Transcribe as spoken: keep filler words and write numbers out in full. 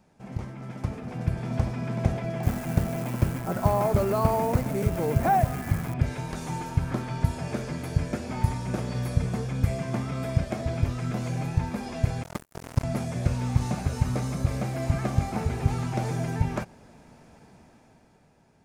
And all the lonely people, hey!